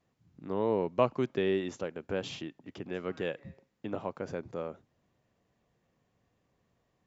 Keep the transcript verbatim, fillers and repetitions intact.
No, Bak-Kut-Teh is like the best shit you can never get in a hawker centre